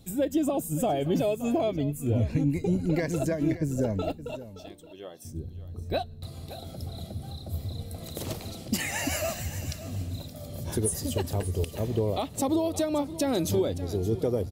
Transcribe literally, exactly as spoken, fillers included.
是在介绍食材，没想到这是他的名字啊！应该应应该是这样，应该是这样，应该是这样。现在煮个就来吃，哥。这个尺寸差不多，差不多了啊，差不多这样吗？这样很粗哎、欸。不是，我说掉在。